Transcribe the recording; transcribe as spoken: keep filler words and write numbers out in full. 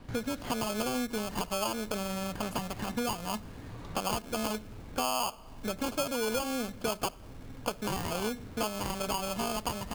คือที่ทำอะไรไม่ได้จริงๆค่ะเพราะว่ามันเป็นคำสั่งจากทางผู้ใหญ่เนาะแต่ว่ายังไงก็เดี๋ยวพี่ช่วยดูเรื่องเกี่ยวกับกฎหมายแรงงานใดๆให้แล้วกันนะคะ